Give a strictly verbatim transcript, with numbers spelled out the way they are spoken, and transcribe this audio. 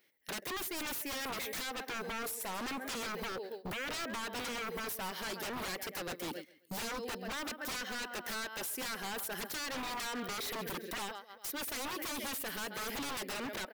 रतनसेनस्य निष्ठावतोः सामन्तयोः घोराबादलयोः साहाय्यं याचितवती। यौ पद्मावत्याः तथा तस्याः सहचारिणीनां देशं धृत्वा स्वसैनिकैः सह देहलीनगरं प्राप्तवती।